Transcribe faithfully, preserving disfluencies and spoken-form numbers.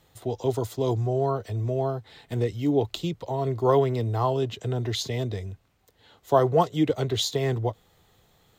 will overflow more and more, and that you will keep on growing in knowledge and understanding. For I want you to understand what